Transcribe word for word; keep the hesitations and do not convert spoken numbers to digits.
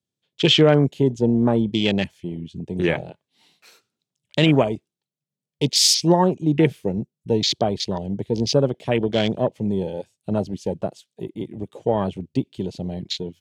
Just your own kids and maybe your nephews and things yeah. like that. Anyway, it's slightly different, the space line, because instead of a cable going up from the Earth, and as we said, that's it, it requires ridiculous amounts of